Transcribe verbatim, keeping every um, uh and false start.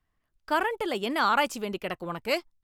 கரண்ட்டுல என்ன ஆராய்ச்சி வேண்டி கெடக்கு உனக்கு?